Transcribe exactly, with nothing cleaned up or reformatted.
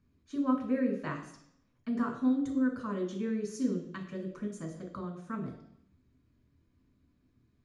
She walked very fast, and got home to her cottage very soon after the princess had gone from it.